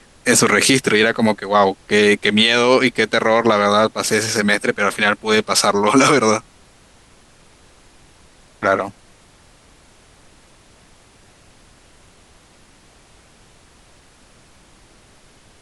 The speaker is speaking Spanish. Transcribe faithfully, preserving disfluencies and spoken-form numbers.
en su registro y era como que, wow, qué, qué miedo y qué terror, la verdad, pasé ese semestre, pero al final pude pasarlo, la verdad. Claro.